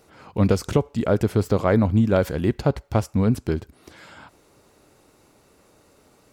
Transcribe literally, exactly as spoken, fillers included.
Und dass Klopp die alte Försterei noch nie live erlebt hat, passt nur ins Bild.